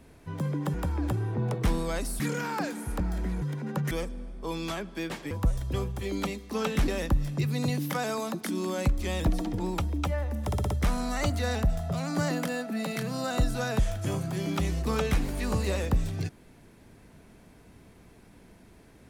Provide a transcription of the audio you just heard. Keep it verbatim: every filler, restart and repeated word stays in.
Oh, I swear, oh my baby, no be me cold, yeah. Even if I want to, I can't. Oh, oh my jet, oh my baby, you I swear, no be me cold, you yeah.